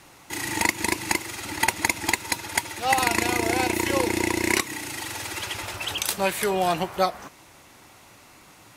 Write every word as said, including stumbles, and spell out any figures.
Oh no, we're out of fuel. No fuel line hooked up.